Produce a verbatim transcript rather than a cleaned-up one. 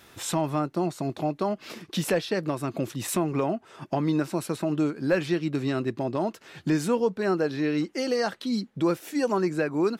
cent vingt ans, cent trente ans, qui s'achève dans un conflit sanglant. En mille neuf cent soixante-deux, l'Algérie devient indépendante. Les Européens d'Algérie et les Harkis doivent fuir dans l'Hexagone.